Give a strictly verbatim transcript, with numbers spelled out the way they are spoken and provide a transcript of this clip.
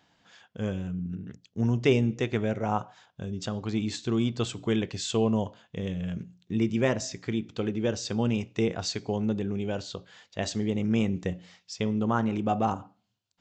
ehm, un utente che verrà, eh, diciamo così, istruito su quelle che sono ehm, le diverse cripto, le diverse monete a seconda dell'universo. Cioè adesso mi viene in mente, se un domani Alibaba